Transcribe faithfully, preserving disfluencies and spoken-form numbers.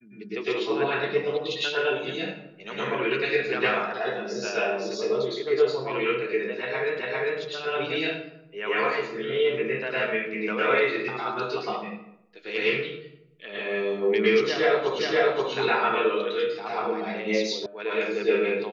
بتبقى والله إنك أنت ممكن تشتغل فيها، يعني هم بيقولوا لك كده في الجامعة، أنت عارف أنا لسه لسه بادرس وكده، بس هم بيقولوا لنا كده إن في حاجات الحاجات اللي أنت بتشتغل فيها هي واحد في المية من اللي أنت من من الفوايد اللي أنت عمال تطلع منها. أنت فاهمني؟ آآ م مش ليها علاقة مش ليها علاقة بسوق العمل ولا طريقة التعامل مع الناس ولا في